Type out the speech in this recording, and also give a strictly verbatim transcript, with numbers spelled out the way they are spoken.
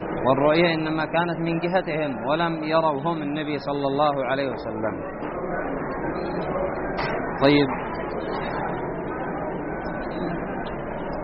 والرؤية إنما كانت من جهتهم ولم يروا هم النبي صلى الله عليه وسلم. طيب